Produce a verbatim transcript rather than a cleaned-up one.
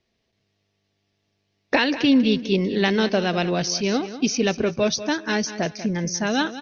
Cal que indiquin la nota d'avaluació i si la proposta ha estat finançada